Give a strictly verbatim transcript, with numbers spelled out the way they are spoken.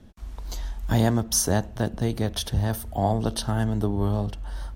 I am upset that they get to have all the time in the world,